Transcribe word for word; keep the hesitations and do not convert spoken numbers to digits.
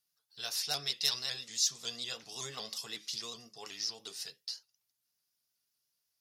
La flamme éternelle du souvenir brûle entre les pylônes pour les jours de fête.